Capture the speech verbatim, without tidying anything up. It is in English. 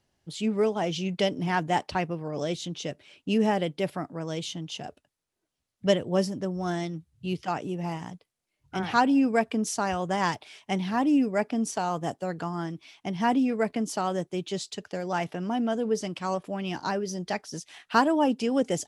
you realize you didn't have that type of a relationship. You had a different relationship, but it wasn't the one you thought you had. And right. how do you reconcile that? And how do you reconcile that they're gone? And how do you reconcile that they just took their life? And my mother was in California. I was in Texas. How do I deal with this?